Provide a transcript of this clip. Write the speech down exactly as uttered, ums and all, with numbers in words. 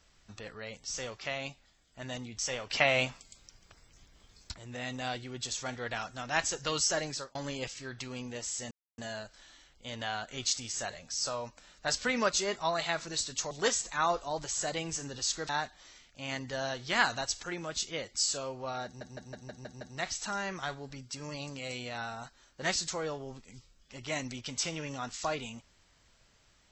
bit rate. Say OK, and then you'd say OK, and then uh, you would just render it out. Now that's those settings are only if you're doing this in uh, in uh, H D settings. So that's pretty much it. All I have for this tutorial. List out all the settings in the description. And uh, yeah, that's pretty much it. So uh, n n n next time I will be doing a, uh, the next tutorial will again be continuing on fighting.